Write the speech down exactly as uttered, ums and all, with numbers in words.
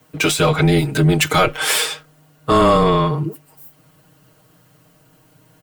就是要看电影这边去看。嗯，